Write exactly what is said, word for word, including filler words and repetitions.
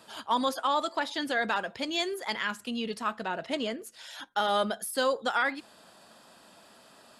Almost all the questions are about opinions and asking you to talk about opinions. Um, so the argument